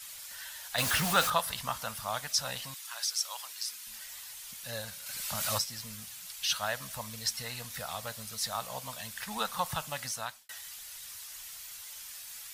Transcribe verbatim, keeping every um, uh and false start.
Ein kluger Kopf, ich mache dann Fragezeichen, heißt es auch in diesem, äh, aus diesem Schreiben vom Ministerium für Arbeit und Sozialordnung. Ein kluger Kopf hat mal gesagt,